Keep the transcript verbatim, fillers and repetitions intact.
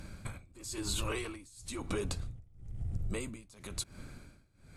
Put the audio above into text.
This is really stupid. Maybe take a...